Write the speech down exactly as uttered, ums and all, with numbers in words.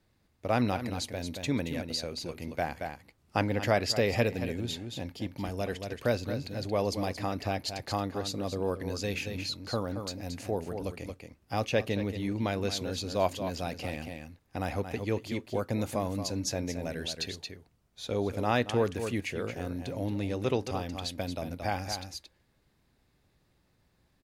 But I'm not going to spend too many episodes looking back. I'm going to try to stay ahead of the news and keep my letters to the President, as well as my contacts to Congress and other organizations, current and forward-looking. I'll check in with you, my listeners, as often as I can, and I hope that you'll keep working the phones and sending letters too. So with an eye toward the future and only a little time to spend on the past,